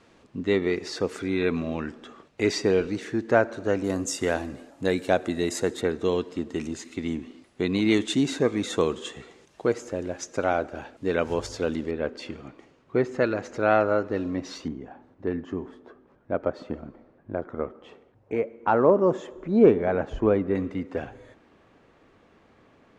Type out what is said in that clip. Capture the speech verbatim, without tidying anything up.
deve soffrire molto, essere rifiutato dagli anziani, dai capi dei sacerdoti e degli scribi, venire ucciso e risorgere. Questa è la strada della vostra liberazione. Questa è la strada del Messia, del giusto, la passione, la croce. E a loro spiega la sua identità.